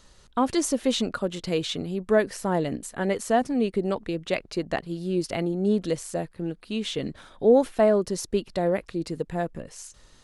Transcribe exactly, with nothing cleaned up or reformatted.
After sufficient cogitation, he broke silence, and it certainly could not be objected that he used any needless circumlocution, or failed to speak directly to the purpose.